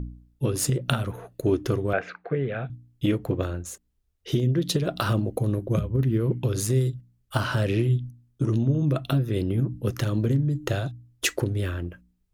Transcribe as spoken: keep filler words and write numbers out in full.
oze aha rukuuto rwa square y'okubanza hindukira aha mukono gwa buryo oze ahari Lumumba Avenue otambure mita kikumi ana